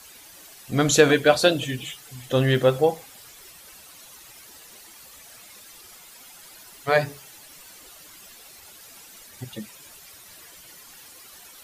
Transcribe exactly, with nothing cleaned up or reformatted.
Même s'il y avait personne, tu tu- tu t'ennuyais pas trop? Ouais. Ok.